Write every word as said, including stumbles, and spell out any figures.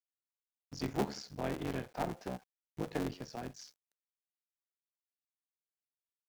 Sie wuchs bei ihrer Tante mütterlicherseits